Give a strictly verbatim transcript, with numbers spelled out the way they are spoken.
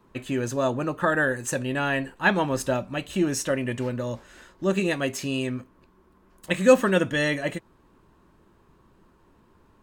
My queue as well. Wendell Carter at seventy-nine. I'm almost up. My queue is starting to dwindle. Looking at my team, I could go for another big. I could